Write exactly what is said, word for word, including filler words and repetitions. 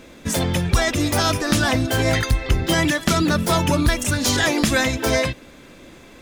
Waiting out the light, yeah. Planet from the far will make sunshine bright, yeah.